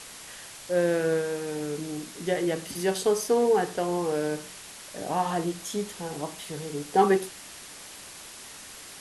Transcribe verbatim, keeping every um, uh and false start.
Euh, Il y a, il y a plusieurs chansons. Attends, euh, ah, les titres, hein, oh purée, les... Non, mais